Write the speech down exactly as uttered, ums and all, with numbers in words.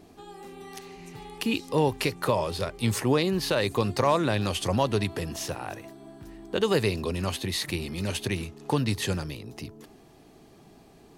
Chi o che cosa influenza e controlla il nostro modo di pensare? Da dove vengono i nostri schemi, i nostri condizionamenti?